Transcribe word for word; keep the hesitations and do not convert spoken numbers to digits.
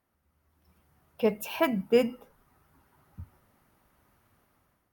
كتحدد